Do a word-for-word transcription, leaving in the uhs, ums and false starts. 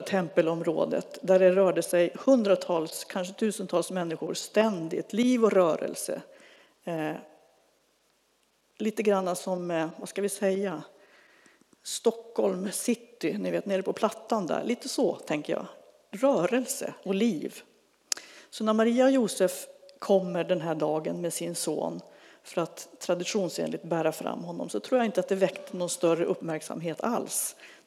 tempelområdet där det rörde sig hundratals, kanske tusentals människor ständigt, liv och rörelse. Eh, lite grann som, eh, vad ska vi säga, Stockholm city, ni vet nere på plattan där, lite så tänker jag. Rörelse och liv. Så när Maria och Josef kommer den här dagen med sin son för att traditionsenligt bära fram honom, så tror jag inte att det väckte någon större uppmärksamhet alls.